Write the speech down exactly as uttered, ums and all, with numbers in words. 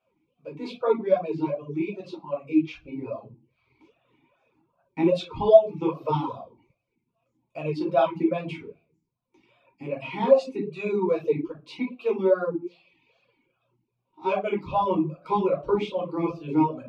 But this program is, I believe it's on H B O. And it's called The Vow. And it's a documentary. And it has to do with a particular, I'm going to call, them, call it a personal growth development